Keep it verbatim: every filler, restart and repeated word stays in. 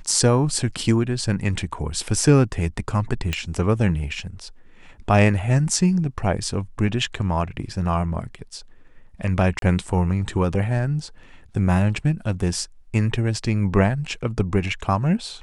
So, circuitous and intercourse facilitate the competitions of other nations by enhancing the price of British commodities in our markets, and by transforming to other hands the management of this interesting branch of the British commerce.